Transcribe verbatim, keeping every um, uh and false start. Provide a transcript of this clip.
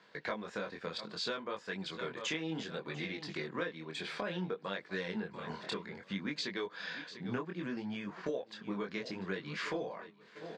come the thirty-first of December, things were going to change and that we needed to get ready, which is fine, but back then, and we're talking a few weeks ago, nobody really knew what we were getting ready for.